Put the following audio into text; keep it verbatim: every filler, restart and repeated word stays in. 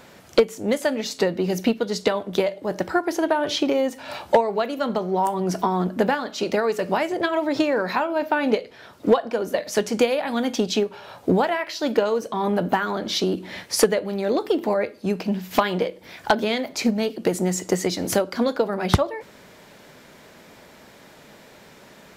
It's misunderstood because people just don't get what the purpose of the balance sheet is or what even belongs on the balance sheet. They're always like, why is it not over here? How do I find it? What goes there? So today I want to teach you what actually goes on the balance sheet so that when you're looking for it, you can find it. Again, to make business decisions. So come look over my shoulder.